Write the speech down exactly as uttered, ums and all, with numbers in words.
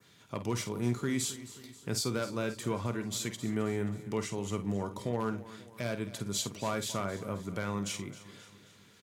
a bushel increase, and so that led to one hundred sixty million bushels of more corn added to the supply side of the balance sheet.